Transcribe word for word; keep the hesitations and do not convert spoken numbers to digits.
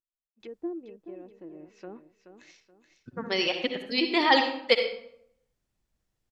Yo también quiero hacer eso. No me digas que te subiste al... te-